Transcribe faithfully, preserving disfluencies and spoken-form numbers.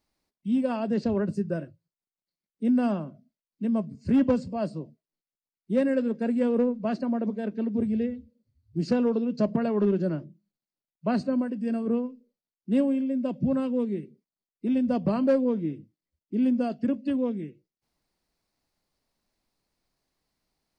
ಈಗ ಆದೇಶ ಹೊರಡಿಸಿದ್ದಾರೆ. ಇನ್ನು ನಿಮ್ಮ ಫ್ರೀ ಬಸ್ ಪಾಸು ಏನು ಹೇಳಿದ್ರು ಖರ್ಗೆ ಅವರು ಭಾಷಣ ಮಾಡಬೇಕಾದ್ರೆ ಕಲಬುರಗಿಲಿ ವಿಶಾಲ್ ಹೊಡೆದ್ರು, ಚಪ್ಪಾಳೆ ಹೊಡೆದ್ರು ಜನ. ಭಾಷಣ ಮಾಡಿದ್ದೇನವರು, ನೀವು ಇಲ್ಲಿಂದ ಪೂನಾಗೆ ಹೋಗಿ, ಇಲ್ಲಿಂದ ಬಾಂಬೆಗೆ ಹೋಗಿ, ಇಲ್ಲಿಂದ ತಿರುಪತಿಗೆ ಹೋಗಿ,